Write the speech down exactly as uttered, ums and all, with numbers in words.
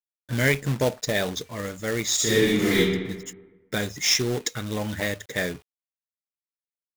American bobtails are a very sturdy breed with both short and long-haired coat.